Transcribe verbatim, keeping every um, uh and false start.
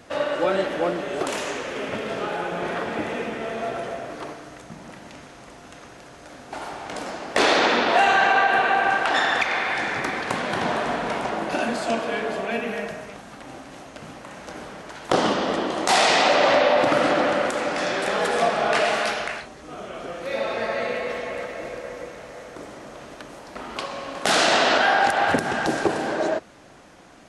One, one, one.